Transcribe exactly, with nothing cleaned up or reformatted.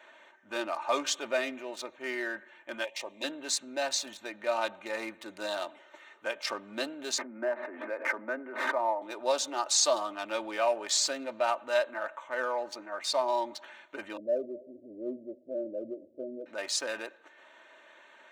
Then a host of angels appeared, and that tremendous message that God gave to them, that tremendous message, that tremendous song, it was not sung. I know we always sing about that in our carols and our songs, but if you'll notice, if you read this thing, they didn't sing it, they said it.